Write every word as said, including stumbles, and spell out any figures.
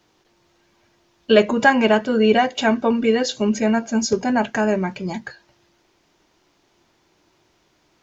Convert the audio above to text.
Lekutan geratu dira txanpon bidez funtzionatzen zuten arkade makinak.